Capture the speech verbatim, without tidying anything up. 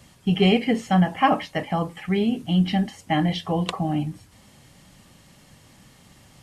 He gave his son a pouch that held three ancient Spanish gold coins.